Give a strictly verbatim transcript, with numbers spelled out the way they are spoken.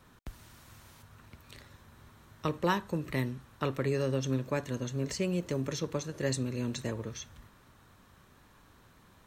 El pla comprèn el període dos mil quatre a dos mil cinc i té un pressupost de tres milions d'euros.